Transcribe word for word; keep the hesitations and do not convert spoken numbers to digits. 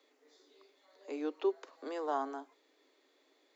ютуб милана